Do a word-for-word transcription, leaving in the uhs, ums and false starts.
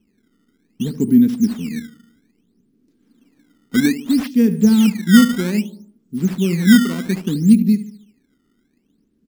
Jakoby nesmyslně. Je těžké dát něco ze svého nitra, co jste nikdy